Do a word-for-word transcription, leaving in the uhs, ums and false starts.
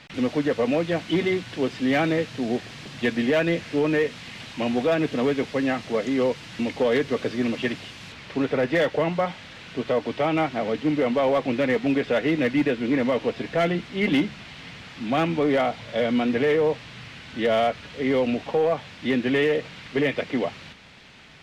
tumekuja pamoja ili tuwasiliane, tujadiliane, tuone mambo gani tunaweza kufanya kwa hiyo mkoa wetu wa Kaskazini Mashariki. Tunatarajia kwamba tutakutana na wajumbe ambao wako ndani ya bunge saa hii na leaders wengine ambao kwa serikali ili mambo ya eh, maendeleo ya hiyo mkoa iendelee bila inatakiwa.